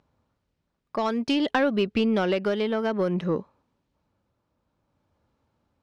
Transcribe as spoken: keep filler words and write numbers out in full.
কণ্টিল আৰু বিপিন নলে গলে লগা বন্ধু